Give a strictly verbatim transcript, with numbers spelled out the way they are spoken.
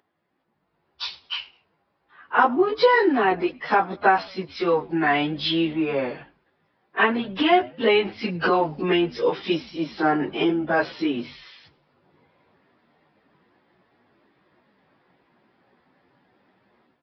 Abuja na the capital city of Nigeria, and it get plenty government offices and embassies.